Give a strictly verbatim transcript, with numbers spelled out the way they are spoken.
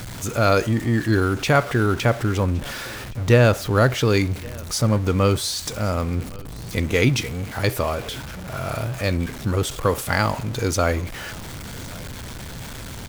Uh, your, your chapter chapters on deaths were actually some of the most um, engaging, I thought, uh, and most profound as I